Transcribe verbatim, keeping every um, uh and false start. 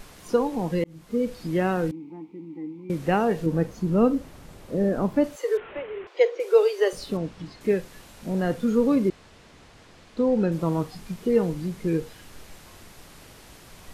sans en réalité qui a une vingtaine d'années d'âge au maximum. Euh, en fait, c'est le fait d'une catégorisation, puisque on a toujours eu des taux, même dans l'Antiquité, on dit que